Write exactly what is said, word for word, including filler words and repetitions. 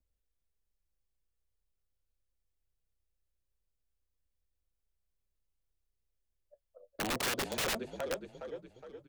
ممكن اضيف حاجه